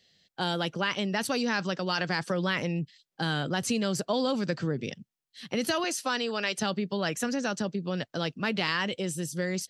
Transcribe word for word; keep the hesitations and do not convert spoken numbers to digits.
uh, like Latin. That's why you have like a lot of Afro-Latin uh, Latinos all over the Caribbean. And it's always funny when I tell people, like, sometimes I'll tell people, like, my dad is this very